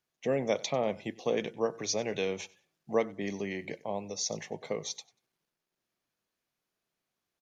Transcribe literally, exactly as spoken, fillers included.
During that time he played representative rugby league on the Central Coast.